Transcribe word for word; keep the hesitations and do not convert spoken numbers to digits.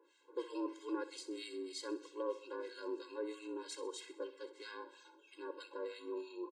Pagpunapos ni Santo Claude dahil hanggang ngayon nasa ospital pa siya, pinabantayan yung